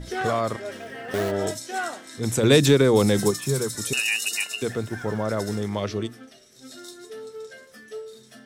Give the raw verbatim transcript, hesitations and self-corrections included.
clar o înțelegere, o negociere cu ce pentru formarea unei majorități.